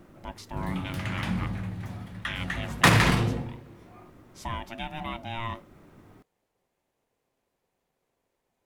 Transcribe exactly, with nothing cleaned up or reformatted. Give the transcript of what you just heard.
bookstore. So to give you an idea,